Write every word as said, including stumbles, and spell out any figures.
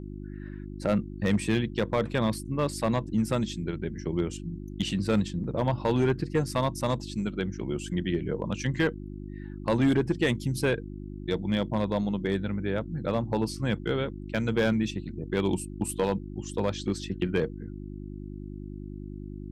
Sen hemşirelik yaparken aslında sanat insan içindir demiş oluyorsun. İş insan içindir. Ama halı üretirken sanat sanat içindir demiş oluyorsun gibi geliyor bana. Çünkü halı üretirken kimse ya bunu yapan adam bunu beğenir mi diye yapmıyor. Adam halısını yapıyor ve kendi beğendiği şekilde yapıyor. Ya da ustala, ustalaştığı şekilde yapıyor.